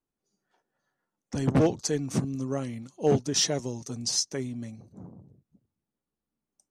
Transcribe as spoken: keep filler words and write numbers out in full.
They walked in from the rain, all dishevelled and steaming.